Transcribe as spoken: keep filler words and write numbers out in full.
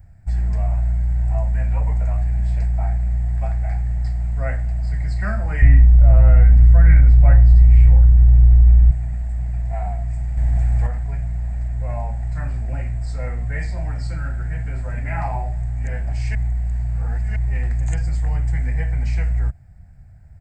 to, uh, I'll bend over, but I'll tend to shift back, butt back. Right. So, because currently uh, the front end of this bike is too short. Uh, vertically? Well, in terms of length. So, based on where the center of your hip is right now, the, the shifter, it, the distance really between the hip and the shifter